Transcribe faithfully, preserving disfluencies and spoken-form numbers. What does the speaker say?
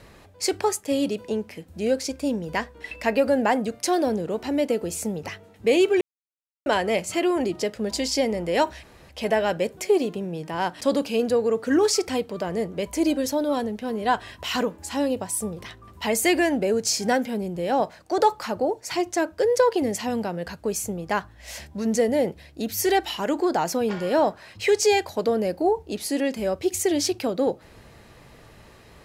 슈퍼스테이 립 잉크 뉴욕시티입니다. 가격은 만 육천 원으로 판매되고 있습니다. 메이블린만의 새로운 립 제품을 출시했는데요. 게다가 매트 립입니다. 저도 개인적으로 글로시 타입보다는 매트 립을 선호하는 편이라 바로 사용해봤습니다. 발색은 매우 진한 편인데요. 꾸덕하고 살짝 끈적이는 사용감을 갖고 있습니다. 문제는 입술에 바르고 나서인데요. 휴지에 걷어내고 입술을 대어 픽스를 시켜도